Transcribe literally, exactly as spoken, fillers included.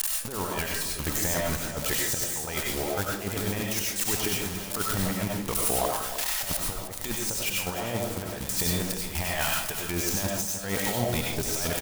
There were orders to examine subjects at the late war gave an inch which had never commanded before, and collected such an array of evidence in his behalf that it is necessary only to cite